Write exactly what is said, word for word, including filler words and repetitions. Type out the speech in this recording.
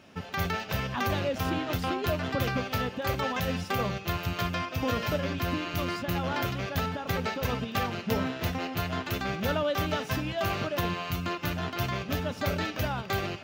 Agradecido siempre con el eterno Maestro por permitirnos alabarle y cantarle en todo tiempo. Dios lo bendiga siempre. Nunca se rinda.